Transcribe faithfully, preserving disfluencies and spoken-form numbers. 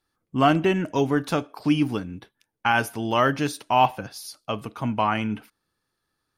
London overtook Cleveland as the largest office of the combined.